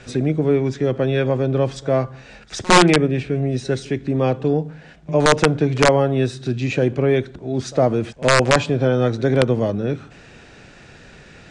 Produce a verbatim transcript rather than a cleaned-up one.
Sejmiku Wojewódzkiego pani Ewa Wędrowska. Wspólnie byliśmy w Ministerstwie Klimatu. Owocem tych działań jest dzisiaj projekt ustawy o właśnie terenach zdegradowanych.